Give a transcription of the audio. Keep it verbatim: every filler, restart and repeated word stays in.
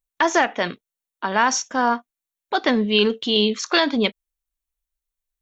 A zatem Alaska, potem wilki, wsklętnie